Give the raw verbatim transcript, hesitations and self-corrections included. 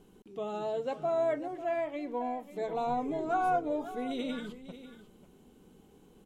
Pas à pas, nous arrivons faire l'amour à vos filles.